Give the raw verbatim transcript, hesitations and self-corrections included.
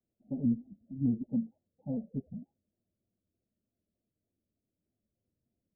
significant politician.